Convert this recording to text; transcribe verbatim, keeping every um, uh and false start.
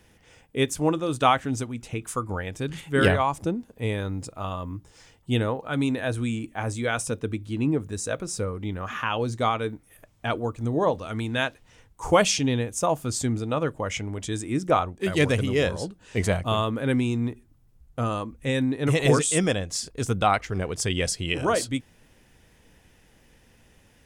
It's one of those doctrines that we take for granted very yeah. often. And, um, you know, I mean, as we, as you asked at the beginning of this episode, you know, how is God in, at work in the world? I mean, that question in itself assumes another question, which is, is God at yeah, work that in he the is. world? Exactly. Um, and I mean, um, and, and of His course, immanence is the doctrine that would say, yes, he is. Right. Be-